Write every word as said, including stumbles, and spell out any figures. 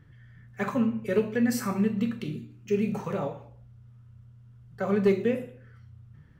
এখন এরোপ্লেনের সামনের দিকটি যদি ঘোরাও তাহলে দেখবে